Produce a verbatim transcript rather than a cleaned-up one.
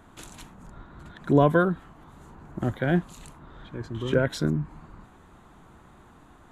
Glover. Okay. Jackson. Jackson.